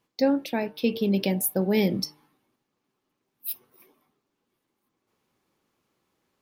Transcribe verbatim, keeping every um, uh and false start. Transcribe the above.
Don't try kicking against the wind.